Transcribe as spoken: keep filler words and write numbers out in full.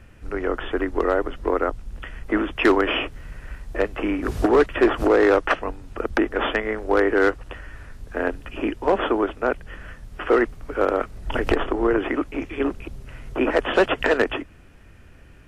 New York City, where I was brought up. He was Jewish, and he worked his way up from uh, being a singing waiter, and he also was not very, uh, I guess the word is, he, he, he, he had such energy.